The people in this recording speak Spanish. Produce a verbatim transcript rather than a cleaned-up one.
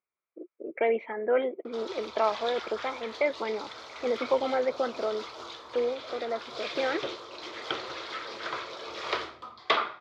revisando el el trabajo de otros agentes, bueno, tienes un poco más de control tú sobre la situación.